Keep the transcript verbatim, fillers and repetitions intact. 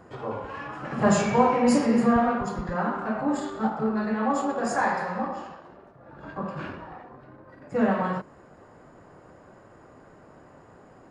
Θα σου πω ότι εμείς επειδή φοράμε ακουστικά, ακούς να δυναμώσουμε τα σάξ, όμως. Οκ. Τι ωραία μάθημα.